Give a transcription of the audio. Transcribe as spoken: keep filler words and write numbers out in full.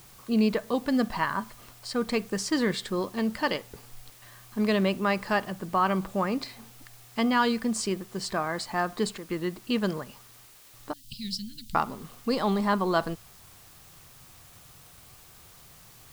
you need to open the path, so take the scissors tool and cut it. I'm going to make my cut at the bottom point, and now you can see that the stars have distributed evenly. But here's another problem. We only have eleven.